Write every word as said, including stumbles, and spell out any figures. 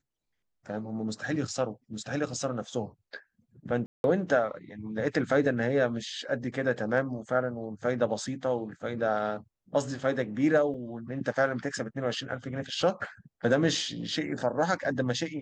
فاهم؟ هم مستحيل يخسروا، مستحيل يخسروا نفسهم. فانت لو انت يعني لقيت الفايده ان هي مش قد كده تمام، وفعلا والفايده بسيطه، والفايده قصدي فايده كبيره، وان انت فعلا بتكسب اتنين وعشرين الف جنيه في الشهر، فده مش شيء يفرحك قد ما شيء